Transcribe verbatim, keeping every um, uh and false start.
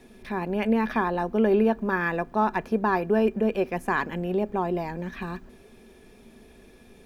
ค่ะเนี่ยเนี่ยค่ะเราก็เลยเรียกมาแล้วก็อธิบายด้วยด้วยเอกสารอันนี้เรียบร้อยแล้วนะคะ